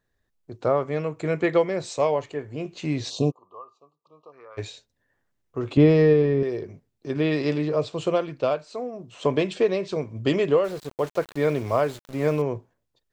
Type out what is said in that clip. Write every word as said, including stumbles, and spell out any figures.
Eu tava vendo, querendo pegar o mensal, acho que é vinte e cinco dólares, cento e trinta reais. Porque ele, ele, as funcionalidades são, são bem diferentes, são bem melhores, né? Você pode estar criando imagens, criando.